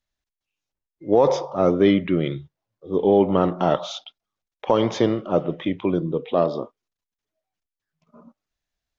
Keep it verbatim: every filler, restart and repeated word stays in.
"What are they doing?" the old man asked, pointing at the people in the plaza.